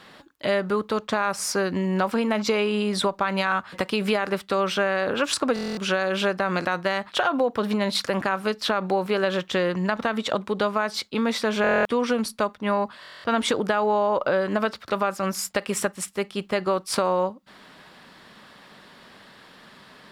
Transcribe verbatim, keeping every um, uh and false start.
Był to czas nowej nadziei, złapania takiej wiary w to, że, że wszystko będzie dobrze, że damy radę. Trzeba było podwinąć rękawy, trzeba było wiele rzeczy naprawić, odbudować i myślę, że w dużym stopniu to nam się udało, nawet prowadząc takie statystyki tego, co